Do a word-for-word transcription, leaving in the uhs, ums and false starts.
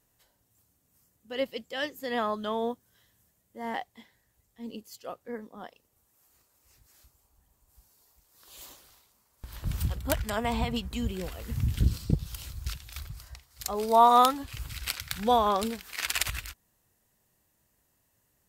But if it does, then I'll know that I need stronger line. I'm putting on a heavy duty one. A long, long